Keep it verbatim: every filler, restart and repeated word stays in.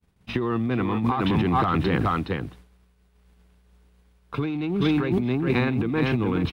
Pure minimum, minimum oxygen, oxygen content. content. Cleaning, Cleaning, straightening, and dimensional